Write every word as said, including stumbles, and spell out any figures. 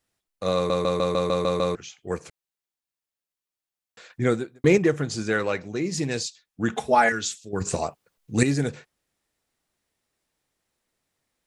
of or th- you know, the, the main difference is there, like laziness requires forethought. Laziness